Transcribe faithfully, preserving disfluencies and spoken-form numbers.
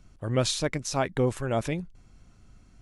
Or must second sight go for nothing?